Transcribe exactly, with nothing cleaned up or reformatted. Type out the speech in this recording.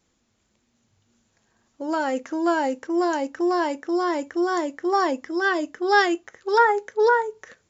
лайк лайк лайк лайк лайк лайк лайк лайк лайк лайк лайк